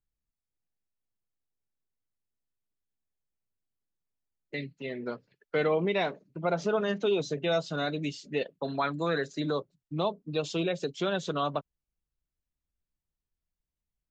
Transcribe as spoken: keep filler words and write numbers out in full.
Entiendo. Pero mira, para ser honesto, yo sé que va a sonar dis- de- como algo del estilo, no, yo soy la excepción, eso no va a